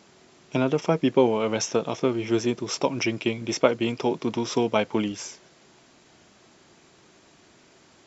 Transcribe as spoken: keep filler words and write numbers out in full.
another five people were arrested after refusing to stop drinking despite being told to do so by Police